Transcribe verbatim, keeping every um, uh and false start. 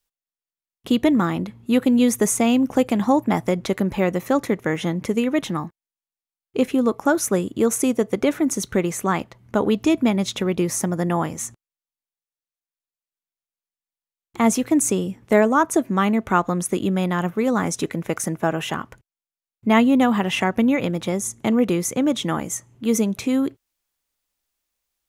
Keep in mind, you can use the same click and hold method to compare the filtered version to the original. If you look closely, you'll see that the difference is pretty slight, but we did manage to reduce some of the noise. As you can see, there are lots of minor problems that you may not have realized you can fix in Photoshop. Now you know how to sharpen your images and reduce image noise using two